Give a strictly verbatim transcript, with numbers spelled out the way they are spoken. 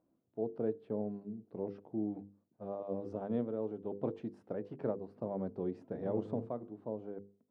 po treťom trošku uh, zanevrel, že do prčíc tretíkrát dostávame to isté. Ja už som fakt dúfal, že